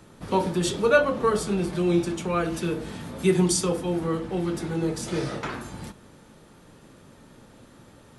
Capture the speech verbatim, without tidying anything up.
talking to whatever person is doing to try to get himself over over to the next thing.